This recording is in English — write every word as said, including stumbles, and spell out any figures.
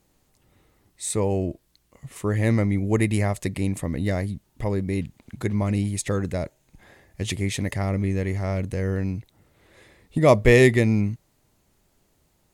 So for him, I mean, what did he have to gain from it? Yeah, he probably made good money. He started that education academy that he had there, and he got big, and